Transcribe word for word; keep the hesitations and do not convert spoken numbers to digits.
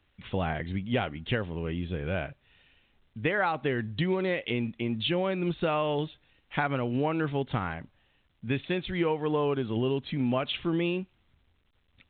flags. You got to be careful the way you say that. They're out there doing it and enjoying themselves, having a wonderful time. The sensory overload is a little too much for me.